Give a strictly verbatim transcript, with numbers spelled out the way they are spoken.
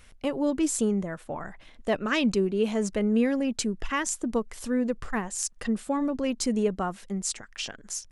It will be seen, therefore, that my duty has been merely to pass the book through the press conformably to the above instructions.